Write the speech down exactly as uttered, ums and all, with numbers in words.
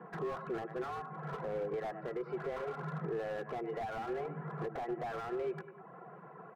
Course maintenant, et il a sollicité le candidat Romney, le candidat Romney